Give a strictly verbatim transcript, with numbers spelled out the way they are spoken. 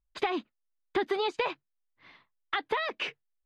機体突入してアタック。